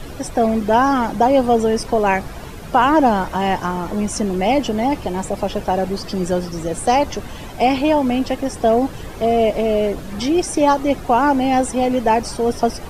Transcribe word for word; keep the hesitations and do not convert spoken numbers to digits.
A questão da, da evasão escolar para a, a, o ensino médio, né, que é nessa faixa etária dos quinze aos dezessete, é realmente a questão é, é, de se adequar, né, às realidades socio